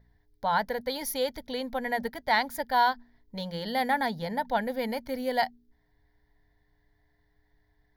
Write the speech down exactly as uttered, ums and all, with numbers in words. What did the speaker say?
பாத்திரத்தையும் சேர்த்து clean பண்ணுனதுக்கு thanks அக்கா. நீங்க இல்லன்னா நான் என்ன பண்ணுவேன்னே தெரியல.